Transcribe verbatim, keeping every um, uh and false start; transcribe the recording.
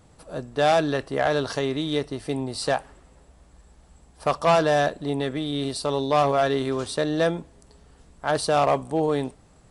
الدالة على الخيرية في النساء، فقال لنبيه صلى الله عليه وسلم: عسى ربه إن